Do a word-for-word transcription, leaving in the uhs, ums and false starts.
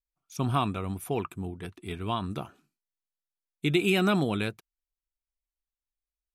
som handlar om folkmordet i Rwanda. I det ena målet